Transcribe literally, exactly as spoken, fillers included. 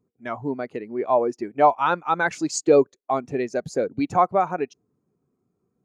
No, who am I kidding? We always do. No, I'm I'm actually stoked on today's episode. We talk about how to